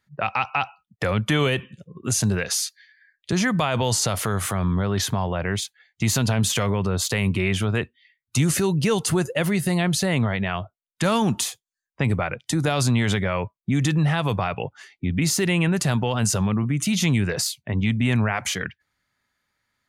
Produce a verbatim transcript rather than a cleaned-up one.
I, I, don't do it. Listen to this. Does your Bible suffer from really small letters? Do you sometimes struggle to stay engaged with it? Do you feel guilt with everything I'm saying right now? Don't. Think about it. two thousand years ago, you didn't have a Bible. You'd be sitting in the temple and someone would be teaching you this, and you'd be enraptured.